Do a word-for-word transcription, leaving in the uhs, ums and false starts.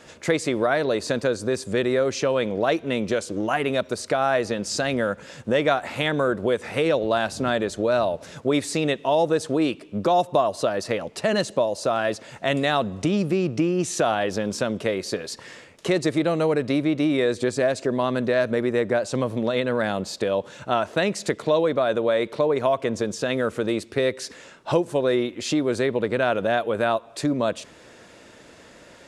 Tracy Riley sent us this video showing lightning just lighting up the skies in Sanger. They got hammered with hail last night as well. We've seen it all this week. Golf ball size hail, tennis ball size, and now D V D size in some cases. Kids, if you don't know what a D V D is, just ask your mom and dad. Maybe they've got some of them laying around still. Uh, thanks to Chloe, by the way, Chloe Hawkins in Sanger for these pics. Hopefully she was able to get out of that without too much